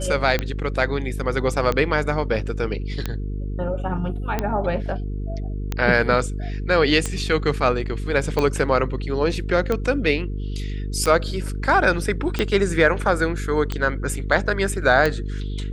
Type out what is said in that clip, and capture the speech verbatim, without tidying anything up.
essa vibe de protagonista, mas eu gostava bem mais da Roberta também. Eu gostava muito mais da Roberta. É, nossa. Não, e esse show que eu falei que eu fui, né? Você falou que você mora um pouquinho longe, pior que eu também. Só que, cara, eu não sei por que que eles vieram fazer um show aqui, na, assim, perto da minha cidade.